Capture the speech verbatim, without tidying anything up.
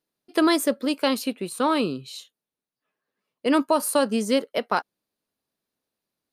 Também se aplica a instituições. Eu não posso só dizer: "Epá".